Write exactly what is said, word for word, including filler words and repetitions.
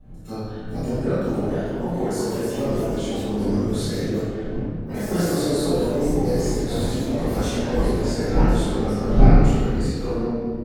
Ha moderato variato concorso effettivamente ci sono molto serio. E questo senso non può essere sostituito facilmente se il lancio sul lancio perché si trovano